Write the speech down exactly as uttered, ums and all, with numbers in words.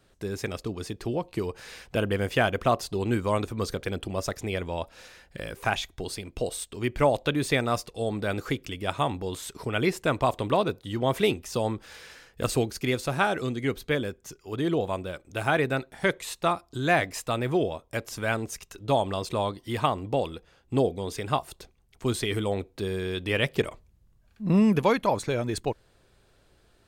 det senaste O S i Tokyo, där det blev en fjärde plats då nuvarande förbundskaptenen Thomas Axnér var eh, färsk på sin post. Och vi pratade ju senast om den skickliga handbollsjournalisten på Aftonbladet, Johan Flink, som jag såg skrev så här under gruppspelet, och det är lovande. Det här är den högsta lägsta nivå ett svenskt damlandslag i handboll någonsin haft. Får se hur långt eh, det räcker då. Mm, det var ju ett avslöjande i sport.